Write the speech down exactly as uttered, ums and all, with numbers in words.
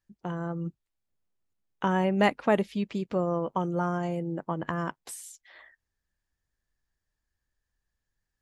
Um, I met quite a few people online, on apps.